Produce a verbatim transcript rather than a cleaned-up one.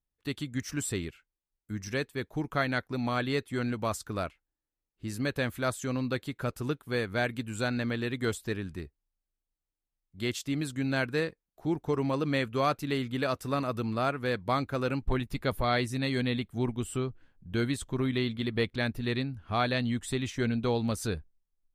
Teki güçlü seyir, ücret ve kur kaynaklı maliyet yönlü baskılar, hizmet enflasyonundaki katılık ve vergi düzenlemeleri gösterildi. Geçtiğimiz günlerde kur korumalı mevduat ile ilgili atılan adımlar ve bankaların politika faizine yönelik vurgusu, döviz kuru ile ilgili beklentilerin halen yükseliş yönünde olması,